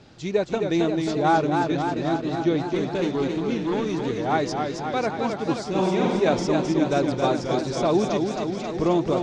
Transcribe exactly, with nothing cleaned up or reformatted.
Dira também anunciaram investimentos de oitenta e oito milhões de reais para a construção e ampliação de unidades básicas de saúde, pronto a